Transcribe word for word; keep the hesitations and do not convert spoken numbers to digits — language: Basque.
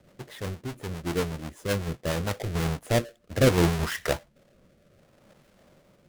Sentitzen diren gizon eta emakumeentzat reggae musika.